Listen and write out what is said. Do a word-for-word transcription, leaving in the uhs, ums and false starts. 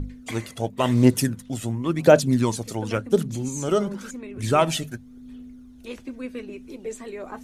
buradaki toplam metin uzunluğu birkaç milyon satır olacaktır. Bunların güzel bir şekilde